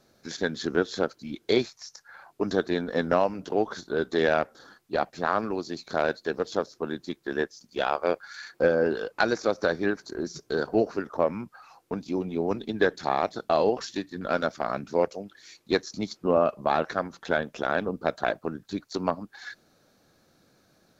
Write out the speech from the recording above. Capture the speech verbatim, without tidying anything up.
Die mittelständische Wirtschaft, die ächzt unter den enormen Druck der ja, Planlosigkeit der Wirtschaftspolitik der letzten Jahre. Alles, was da hilft, ist hochwillkommen. Und die Union in der Tat auch steht in einer Verantwortung, jetzt nicht nur Wahlkampf klein-klein und Parteipolitik zu machen,